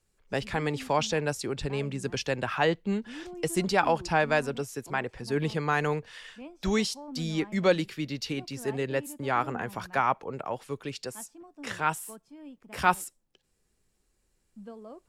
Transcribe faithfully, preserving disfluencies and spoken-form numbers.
Weil ich kann mir nicht vorstellen, dass die Unternehmen diese Bestände halten. Es sind ja auch teilweise, das ist jetzt meine persönliche Meinung, durch die Überliquidität, die es in den letzten Jahren einfach gab und auch wirklich das krass, krass